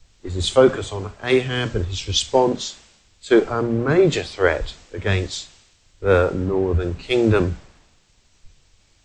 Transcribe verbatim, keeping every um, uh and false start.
is his focus on Ahab and his response to a major threat against the northern kingdom.